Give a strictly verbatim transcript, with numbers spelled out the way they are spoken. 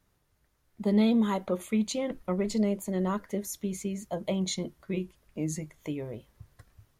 The name Hypophrygian originates in an octave species of ancient Greek music theory.